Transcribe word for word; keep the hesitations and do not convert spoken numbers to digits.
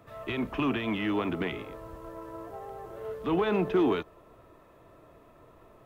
including you and me. The wind, too, is